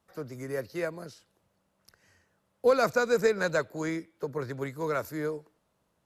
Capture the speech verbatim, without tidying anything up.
την κυριαρχία μας. Όλα αυτά δεν θέλει να τα ακούει το Πρωθυπουργικό Γραφείο